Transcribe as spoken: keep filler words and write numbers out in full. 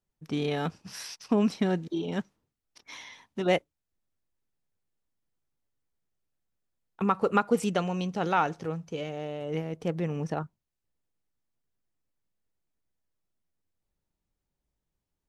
Dio, oh mio Dio. Dove- Ma, co- ma così da un momento all'altro ti è, ti è avvenuta?